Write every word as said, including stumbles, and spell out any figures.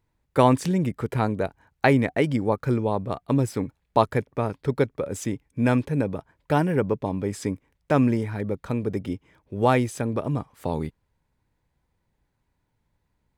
ꯀꯥꯎꯟꯁꯦꯂꯤꯡꯒꯤ ꯈꯨꯠꯊꯥꯡꯗ, ꯑꯩꯅ ꯑꯩꯒꯤ ꯋꯥꯈꯜ ꯋꯥꯕ ꯑꯃꯁꯨꯡ ꯄꯥꯈꯠꯄ-ꯊꯨꯛꯀꯠꯄ ꯑꯁꯤ ꯅꯝꯊꯅꯕ ꯀꯥꯟꯅꯔꯕ ꯄꯥꯝꯕꯩꯁꯤꯡ ꯇꯝꯂꯤ ꯍꯥꯏꯕ ꯈꯪꯕꯗꯒꯤ ꯋꯥꯏ ꯁꯪꯕ ꯑꯃ ꯐꯥꯎꯏ꯫